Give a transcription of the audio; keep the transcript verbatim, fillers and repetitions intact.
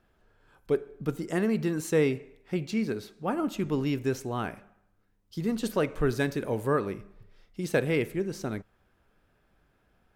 But but the enemy didn't say, hey, Jesus, why don't you believe this lie? He didn't just like present it overtly. He said, hey, if you're the Son of God,